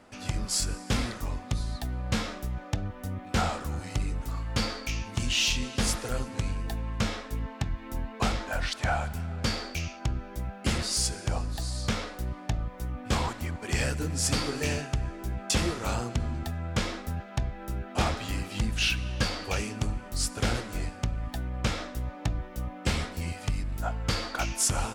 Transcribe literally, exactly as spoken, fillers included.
Родился и рос на руинах нищей страны, под дождями и слез, но не предан земле тиран, объявивший войну стране, и не видно конца.